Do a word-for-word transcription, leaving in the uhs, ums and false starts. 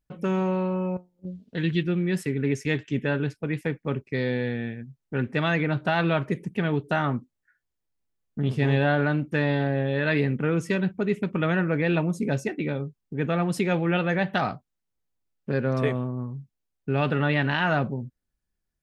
harto el YouTube Music, le quisiera quitar el Spotify porque, por el tema de que no estaban los artistas que me gustaban. En Ujú. general, antes era bien reducido el Spotify, por lo menos lo que es la música asiática, porque toda la música popular de acá estaba, Sí. pero lo otro no había nada, pues.